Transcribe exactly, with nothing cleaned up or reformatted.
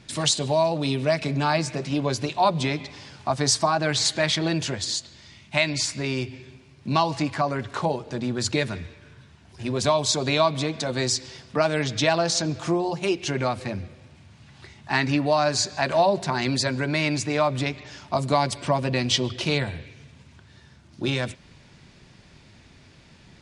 First of all, we recognize that he was the object of his father's special interest, hence the multicolored coat that he was given. He was also the object of his brother's jealous and cruel hatred of him. And he was at all times and remains the object of God's providential care. We have